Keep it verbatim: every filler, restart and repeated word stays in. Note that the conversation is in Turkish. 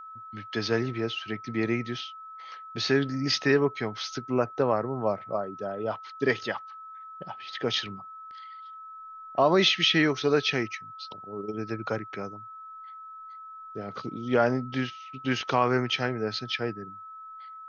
Müptezeli bir yer. Sürekli bir yere gidiyorsun. Mesela listeye bakıyorum. Fıstıklı latte var mı? Var. Hayda yap. Direkt yap. Ya hiç kaçırma. Ama hiçbir şey yoksa da çay içiyorum mesela. O öyle de bir garip bir adam. Yani, yani düz düz kahve mi çay mı dersen çay derim.